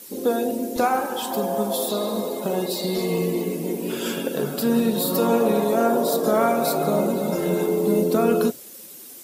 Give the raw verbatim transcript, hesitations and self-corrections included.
Летай, чтобы сообразить. Это история, сказка, не только